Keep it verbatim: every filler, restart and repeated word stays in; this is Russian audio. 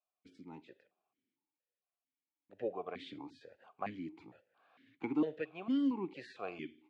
значит, к Богу обращался, молитва. Когда он поднимал руки свои,